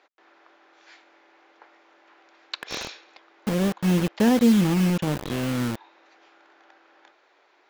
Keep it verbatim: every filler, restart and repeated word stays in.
Урок на гитаре номер один.